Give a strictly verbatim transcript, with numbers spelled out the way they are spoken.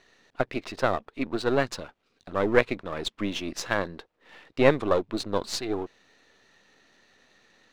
I picked it up. It was a letter, and I recognized Brigitte's hand. The envelope was not sealed.